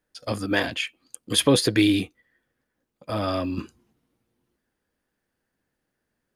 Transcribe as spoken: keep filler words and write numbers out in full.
of the match. It was supposed to be um